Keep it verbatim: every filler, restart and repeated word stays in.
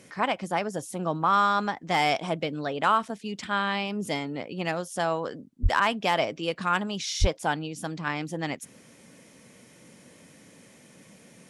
credit because I was a single mom that had been laid off a few times. And, you know, so I get it. The economy shits on you sometimes. And then it's